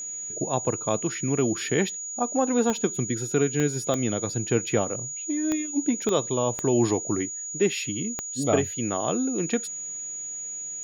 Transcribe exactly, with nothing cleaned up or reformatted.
cu uppercut-ul și nu reușești, acum trebuie să aștepți un pic să se regenereze stamina ca să încerci iară. Și e un pic ciudat la flow-ul jocului. Deși, spre da. final, începi